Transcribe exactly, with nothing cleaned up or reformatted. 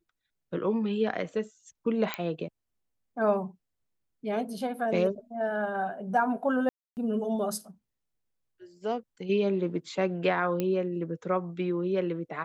الأم هي أساس كل حاجة. اه يعني انت شايفه ان فاهم؟ هي الدعم كله لازم يجي من الام اصلا. بالظبط، هي اللي بتشجع وهي اللي بتربي وهي اللي بتعلم.